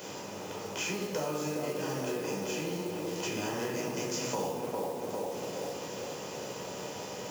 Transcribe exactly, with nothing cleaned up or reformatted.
three thousand eight hundred three, three hundred eighty-four.